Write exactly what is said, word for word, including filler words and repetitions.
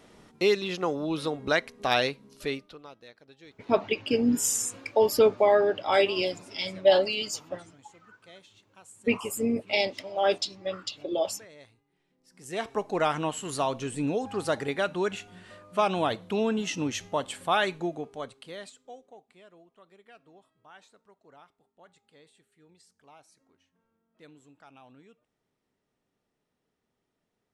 Eles não usam black tie feito na década de oitenta. Republicans also borrowed ideas and values from Whiggism and Enlightenment philosophy. Se quiser procurar nossos áudios em outros agregadores, vá no iTunes, no Spotify, Google Podcast ou qualquer outro agregador. Basta procurar por podcast Filmes Clássicos. Temos um canal no YouTube.